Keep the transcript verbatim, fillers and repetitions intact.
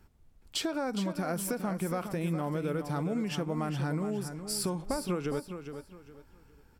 چقدر متاسفم که وقت این نامه داره تموم میشه و من هنوز صحبت راجب